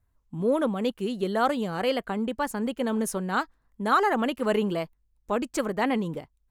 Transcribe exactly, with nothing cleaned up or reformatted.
மூணு மணிக்கு எல்லாரும் என் அறைல கண்டிப்பா சந்திக்கணும்னு சொன்னா, நாலரை மணிக்கு வர்றீங்களே, படிச்சவர் தான நீங்க?